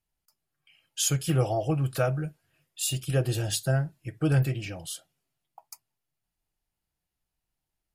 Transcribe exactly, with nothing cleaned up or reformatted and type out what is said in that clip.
Ce qui le rend redoutable, c'est qu'il a des instincts et peu d'intelligence.